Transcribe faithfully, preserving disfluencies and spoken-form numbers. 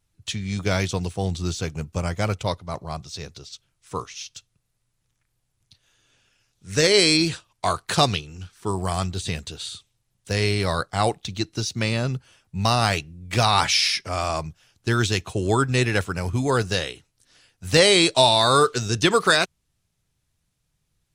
to you guys on the phones in this segment, but I got to talk about Ron DeSantis first. They are coming for Ron DeSantis. They are out to get this man. My gosh, um, there is a coordinated effort. Now, who are they? They are the Democrats.